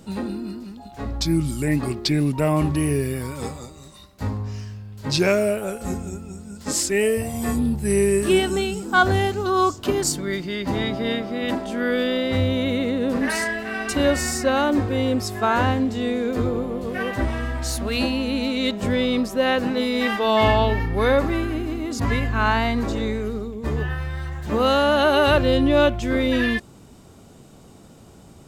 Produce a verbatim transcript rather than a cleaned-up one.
to linger till dawn, dear. Just saying this. Give me a little kiss, sweet dreams, till sunbeams find you. Sweet dreams that leave all worries behind you. But in your dreams